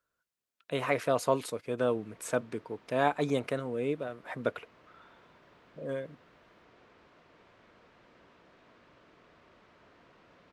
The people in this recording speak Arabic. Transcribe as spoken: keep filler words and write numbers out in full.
أي حاجة فيها صلصة كده ومتسبك وبتاع أيًا كان هو إيه ب باحب آكله. آآ